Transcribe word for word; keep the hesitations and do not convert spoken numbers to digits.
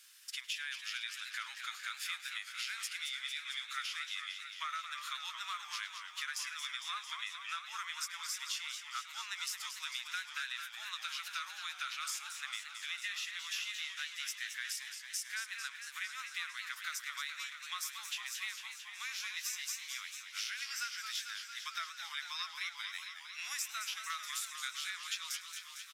чаем в железных коробках, конфетами, женскими ювелирными украшениями, парадным холодным оружием, керосиновыми лампами, наборами восковых свечей, оконными стеклами и так далее. В комнатах же второго этажа с окнами, глядящими в ущелье Альдейской косы, с каменным, времен Первой Кавказской войны, мостом через реку, мы жили всей семьей. Жили мы зажиточно, ибо торговля была прибыльной. Мой старший брат Юсуф Гаджи обучался